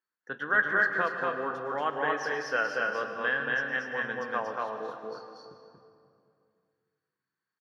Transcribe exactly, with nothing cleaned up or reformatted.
The Director's Cup awards broad-based success in both men's and women's college sports.